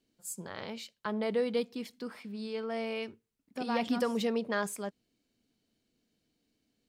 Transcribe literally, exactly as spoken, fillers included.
sneš a nedojde ti v tu chvíli, to jaký to může mít následky.